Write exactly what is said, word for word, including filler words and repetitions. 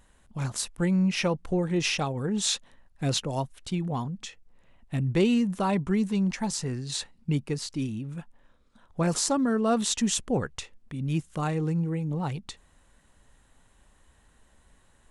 while spring shall pour his showers, as oft he wont, and bathe thy breathing tresses, meekest eve, while summer loves to sport beneath thy lingering light.